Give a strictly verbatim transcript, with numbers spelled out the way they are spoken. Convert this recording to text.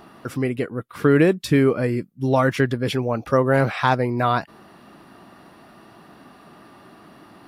for me to get recruited to a larger Division One program, having not